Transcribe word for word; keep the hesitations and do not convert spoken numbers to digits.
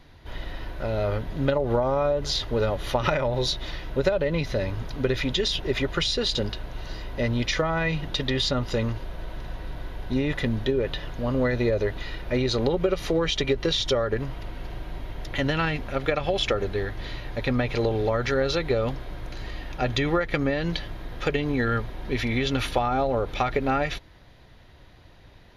uh, metal rods, without files, without anything. But if you just if you're persistent and you try to do something, you can do it one way or the other. I use a little bit of force to get this started, and then I, I've got a hole started there. I can make it a little larger as I go. I do recommend putting your, if you're using a file or a pocket knife,